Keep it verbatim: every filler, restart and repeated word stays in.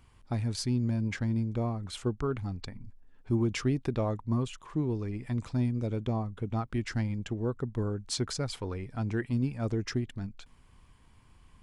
I have seen men training dogs for bird hunting, who would treat the dog most cruelly and claim that a dog could not be trained to work a bird successfully under any other treatment.